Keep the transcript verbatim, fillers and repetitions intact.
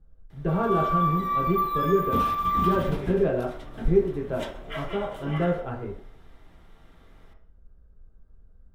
दहा लाखांहून अधिक पर्यटक या धबधब्याला भेट देतात असा अंदाज आहे.